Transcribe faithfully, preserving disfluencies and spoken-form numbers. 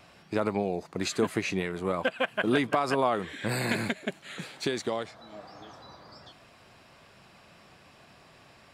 He's had them all, but he's still fishing here as well. But leave Baz alone. Cheers, guys.